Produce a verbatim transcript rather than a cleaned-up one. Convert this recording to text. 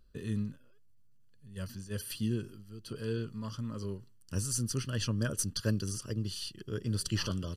in ja sehr viel virtuell machen. Also das ist inzwischen eigentlich schon mehr als ein Trend. Das ist eigentlich äh, Industriestandard.